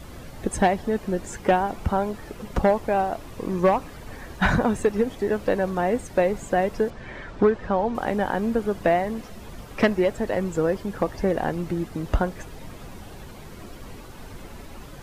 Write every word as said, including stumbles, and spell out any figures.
bezeichnet mit Ska, Punk, Polka, Rock. Außerdem steht auf deiner MySpace-Seite, wohl kaum eine andere Band kann derzeit einen solchen Cocktail anbieten. Punk